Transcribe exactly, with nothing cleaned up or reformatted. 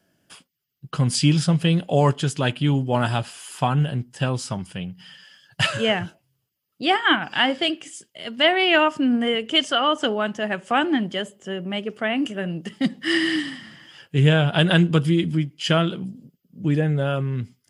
conceal something, or just like you want to have fun and tell something? Yeah. Yeah, I think very often the kids also want to have fun and just uh, make a prank. And yeah, and, and but we we shall we then um,